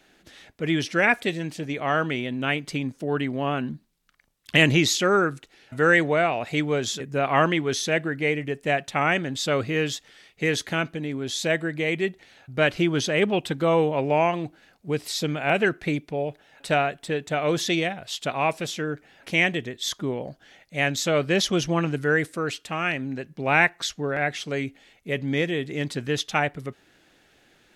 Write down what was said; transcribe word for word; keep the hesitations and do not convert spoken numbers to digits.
But he was drafted into the Army in nineteen forty-one, and he served very well. He was the Army was segregated at that time, and so his his company was segregated, but he was able to go along with some other people to, to, to O C S, to Officer Candidate School. And so this was one of the very first time that blacks were actually admitted into this type of a